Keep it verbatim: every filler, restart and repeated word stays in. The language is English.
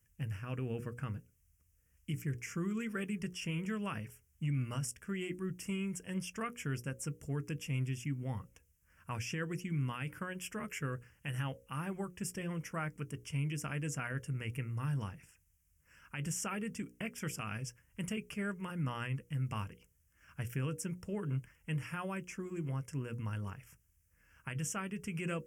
and how to overcome it. If you're truly ready to change your life, you must create routines and structures that support the changes you want. I'll share with you my current structure and how I work to stay on track with the changes I desire to make in my life. I decided to exercise and take care of my mind and body. I feel it's important in how I truly want to live my life. I decided to get up